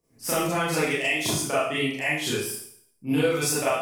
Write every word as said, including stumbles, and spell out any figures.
Sometimes I get anxious about being anxious, nervous about